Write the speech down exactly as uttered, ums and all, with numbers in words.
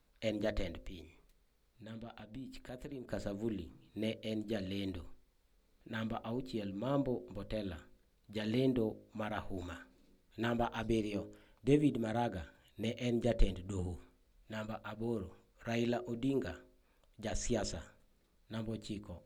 en jatend piny. Namba abich, Catherine Kasavuli ne en jalendo. Namba auchiel, Mambo Mbotela, jalendo marahuma. Namba abiriyo, David Maraga ne en jatend doho. Namba aboro, Raila Odinga, jasiasa. Namba ochiko,